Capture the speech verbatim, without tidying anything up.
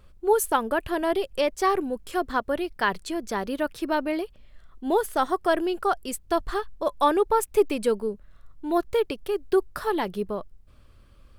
ମୁଁ ସଙ୍ଗଠନରେ H R ମୁଖ୍ୟ ଭାବରେ କାର୍ଯ୍ୟ ଜାରି ରଖିବା ବେଳେ ମୋ ସହକର୍ମୀଙ୍କ ଇସ୍ତଫା ଓ ଅନୁପସ୍ଥିତି ଯୋଗୁଁ ମୋତେ ଟିକେ ଦୁଃଖ ଲାଗିବ।